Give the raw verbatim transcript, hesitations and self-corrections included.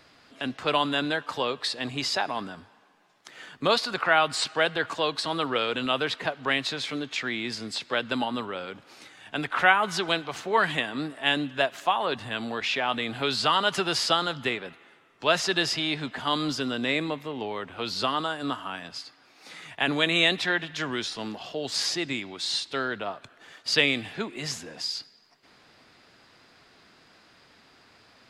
and put on them their cloaks, and he sat on them. Most of the crowd spread their cloaks on the road, and others cut branches from the trees and spread them on the road. And the crowds that went before him and that followed him were shouting, "Hosanna to the Son of David. Blessed is he who comes in the name of the Lord. Hosanna in the highest." And when he entered Jerusalem, the whole city was stirred up, saying, "Who is this?"